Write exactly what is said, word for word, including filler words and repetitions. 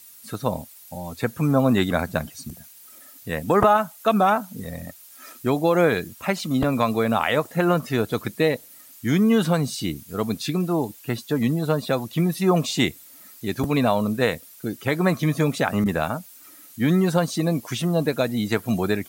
있어서 어, 제품명은 얘기를 하지 않겠습니다. 예, 뭘 봐? 깜봐? 예. 요거를 팔십이 년 광고에는 아역 탤런트였죠. 그때 윤유선 씨, 여러분 지금도 계시죠? 윤유선 씨하고 김수용 씨, 예, 두 분이 나오는데 그 개그맨 김수용 씨 아닙니다. 윤유선 씨는 구십 년대까지 이 제품 모델을